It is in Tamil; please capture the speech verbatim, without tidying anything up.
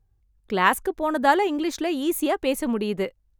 கிளாஸ்க்கு போனதால இங்கிலீஷ்ல ஈஸியா பேச முடியுது.